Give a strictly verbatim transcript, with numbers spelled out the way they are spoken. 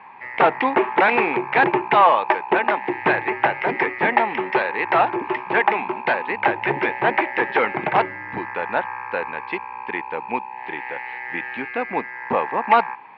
ततु तंगत्ताक तणम तरि ततक जणम तरिता जडुम तरि तदिप तकिट जण अद्भुत नर्तन चित्रित मुद्रित विद्युत मुद्भव मद